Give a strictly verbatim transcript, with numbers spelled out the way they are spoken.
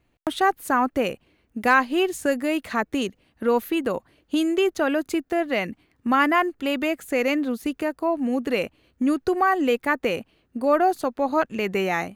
ᱱᱚᱣᱥᱟᱫ ᱥᱟᱣᱛᱮ ᱜᱟᱹᱦᱤᱨ ᱥᱟᱹᱜᱟᱹᱭ ᱠᱷᱟᱹᱛᱤᱨ ᱨᱚᱯᱷᱤ ᱫᱚ ᱦᱤᱱᱫᱤ ᱪᱚᱞᱚᱛᱪᱤᱛᱟᱹᱨ ᱨᱮᱱ ᱢᱟᱹᱱᱟᱱ ᱯᱞᱮᱵᱮᱠ ᱥᱮᱨᱮᱧ ᱨᱩᱥᱤᱠᱟ ᱠᱚ ᱢᱩᱫᱽᱨᱮ ᱧᱩᱛᱩᱢᱟᱱ ᱞᱮᱠᱟᱛᱮ ᱜᱚᱲᱚ ᱥᱚᱯᱚᱦᱚᱫ ᱞᱮᱫᱮᱭᱟᱭ ᱾